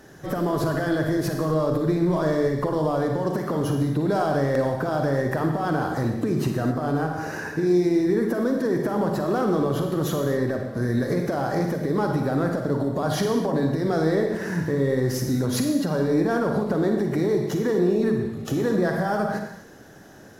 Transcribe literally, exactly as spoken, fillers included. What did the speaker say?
Estamos acá en la agencia Córdoba Turismo, eh, Córdoba Deportes con su titular, eh, Oscar eh, Campana, el Pichi Campana, y directamente estábamos charlando nosotros sobre la, esta, esta temática, ¿no? Esta preocupación por el tema de eh, los hinchas de Belgrano justamente que quieren ir, quieren viajar